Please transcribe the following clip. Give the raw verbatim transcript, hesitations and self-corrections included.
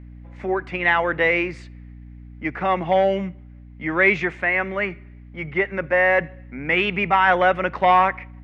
fourteen-hour days. You come home, you raise your family, you get in the bed maybe by eleven o'clock.